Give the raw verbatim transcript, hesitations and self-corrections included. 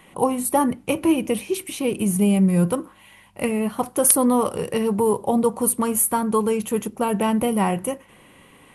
O yüzden epeydir hiçbir şey izleyemiyordum. E, hafta sonu e, bu on dokuz Mayıs'tan dolayı çocuklar bendelerdi.